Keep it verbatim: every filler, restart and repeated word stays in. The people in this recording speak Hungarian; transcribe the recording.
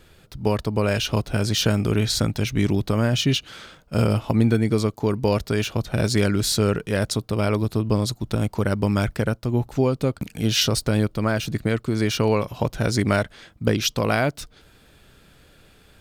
Barta Balázs, Hatházi Sándor és Szentesbíró Tamás is. Ha minden igaz, akkor Barta és Hatházi először játszott a válogatottban, azok után korábban már kerettagok voltak, és aztán jött a második mérkőzés, ahol Hatházi már be is talált.